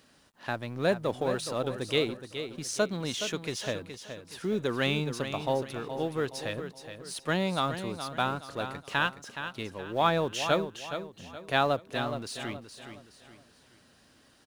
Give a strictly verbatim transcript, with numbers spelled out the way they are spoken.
Having led the horse out of the gate, he suddenly shook his head, threw the reins of the halter over its head, sprang onto its back like a cat, gave a wild shout, and galloped down the street.